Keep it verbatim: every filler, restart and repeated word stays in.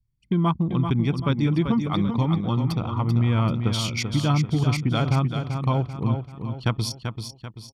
Spiel machen und bin jetzt bei D und D fünf angekommen und habe mir das Spielehandbuch, das Spielleiterhandbuch gekauft und ich habe es, ich habe es, ich habe es